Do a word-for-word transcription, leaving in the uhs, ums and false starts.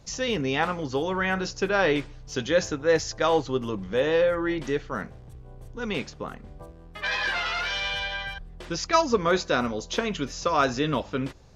Seeing the animals all around us today suggests that their skulls would look very different. Let me explain. The skulls of most animals change with size in often